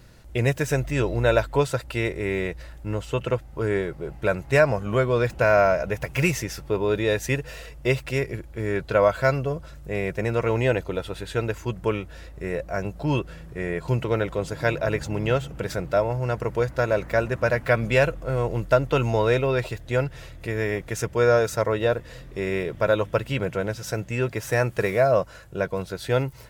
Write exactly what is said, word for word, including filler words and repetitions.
En este sentido, una de las cosas que eh, nosotros eh, planteamos luego de esta, de esta crisis, podría decir, es que eh, trabajando, eh, teniendo reuniones con la Asociación de Fútbol eh, ANCUD, eh, junto con el concejal Alex Muñoz, presentamos una propuesta al alcalde para cambiar eh, un tanto el modelo de gestión que, que se pueda desarrollar eh, para los parquímetros. En ese sentido, que sea entregado la concesión